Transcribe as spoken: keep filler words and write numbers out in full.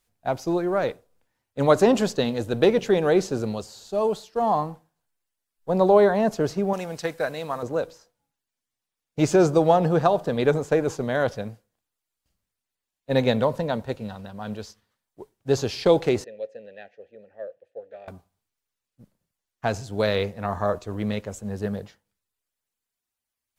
Absolutely right. And what's interesting is the bigotry and racism was so strong, when the lawyer answers, he won't even take that name on his lips. He says the one who helped him. He doesn't say the Samaritan. And again, don't think I'm picking on them. I'm just, this is showcasing what's in the natural human heart before God has his way in our heart to remake us in his image.